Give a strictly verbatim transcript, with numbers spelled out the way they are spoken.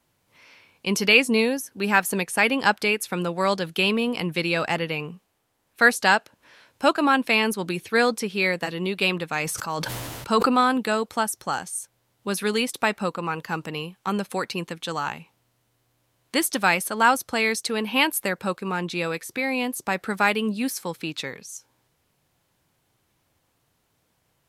In today's news, we have some exciting updates from the world of gaming and video editing. First up, Pokémon fans will be thrilled to hear that a new game device called Pokémon Go Plus Plus was released by Pokémon Company on the fourteenth of July. This device allows players to enhance their Pokémon Go experience by providing useful features.